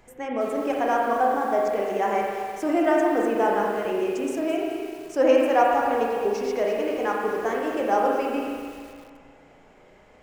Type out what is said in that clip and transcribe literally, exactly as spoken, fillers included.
इसने मुलजिम के खिलाफ मुकदमा दर्ज कर लिया है। सुहेल राजा मजीद आगाह करेंगे। जी सुहेल, सुहेल से रब्ता करने की कोशिश करेंगे, लेकिन आपको बताएंगे कि रावलपिंडी